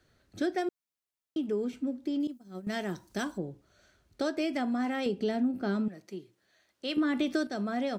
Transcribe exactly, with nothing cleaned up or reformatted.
જો તમે દોષ મુક્તિની ભાવના રાખતા હો તો તે તમારા એકલાનું કામ નથી. એ માટે તો તમારે